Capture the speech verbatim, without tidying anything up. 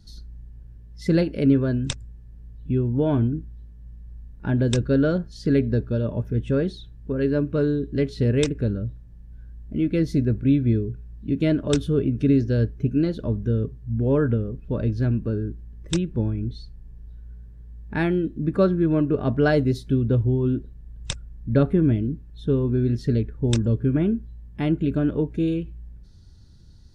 Select anyone you want. Under the color, select the color of your choice. For example, let's say red color, and you can see the preview. You can also increase the thickness of the border, for example three points. And because we want to apply this to the whole document, so we will select whole document and click on OK.